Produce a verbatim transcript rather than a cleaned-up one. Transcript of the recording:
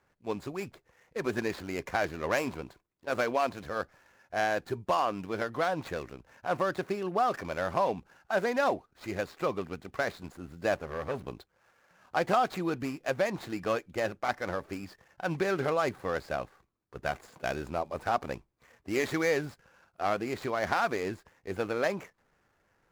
once a week. It was initially a casual arrangement, as I wanted her uh, to bond with her grandchildren and for her to feel welcome in her home, as I know she has struggled with depression since the death of her husband. I thought she would be eventually go get back on her feet and build her life for herself, but that's, that is not what's happening. The issue is, or the issue I have is, is that the length